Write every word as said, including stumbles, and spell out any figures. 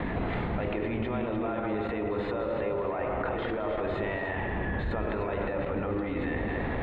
Like if you join the lobby and say what's up, they will like cut you out for saying something like that for no reason.